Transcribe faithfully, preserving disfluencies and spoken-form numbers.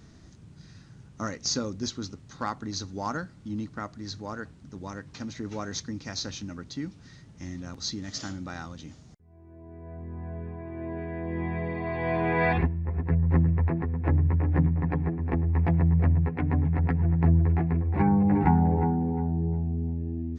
All right, so this was the properties of water, unique properties of water, the water chemistry of water screencast session number two, and uh, we'll see you next time in biology.